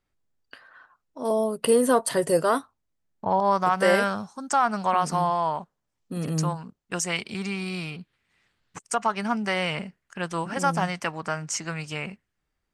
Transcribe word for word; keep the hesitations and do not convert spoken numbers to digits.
어, 개인 사업 잘 돼가? 어, 어때? 나는 혼자 하는 응, 응, 거라서 응, 이게 응, 좀 요새 일이 복잡하긴 한데 그래도 회사 응, 다닐 때보다는 지금 이게